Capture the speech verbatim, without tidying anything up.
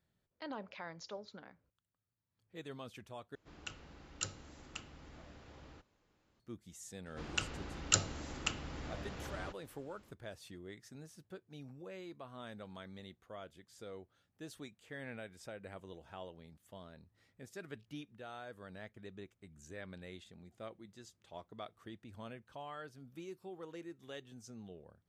And I'm Karen Stolzno. Hey there, Monster Talker. Spooky sinner of this Tootsie Pop. I've been traveling for work the past few weeks, and this has put me way behind on my mini projects. So this week, Karen and I decided to have a little Halloween fun. Instead of a deep dive or an academic examination, we thought we'd just talk about creepy haunted cars and vehicle-related legends and lore.